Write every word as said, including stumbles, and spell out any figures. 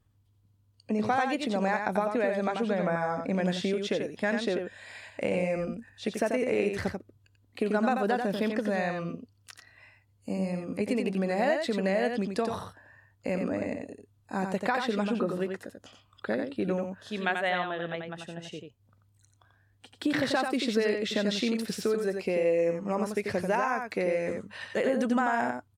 אני יכולה להגיד שגם עברתי אולי איזה משהו עם הנשיות שלי, כן? שקצת כאילו גם בעבודה לפעמים כזה, הייתי נגיד מנהלת שמנהלת מתוך העתקה של משהו גברי קצת, אוקיי? כאילו... כי מה זה היה אומר אם היית משהו נשי? כי חשבתי שאנשים יתפסו את זה כלא מספיק חזק, לדוגמה,